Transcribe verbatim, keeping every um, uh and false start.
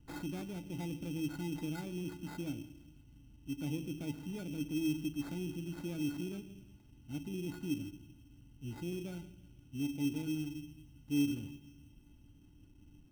Cidade é terra de prevenção coral e especial. E carrete paisia vai ter instituição judicial sira, ato investiga, e julga, não condena por lei.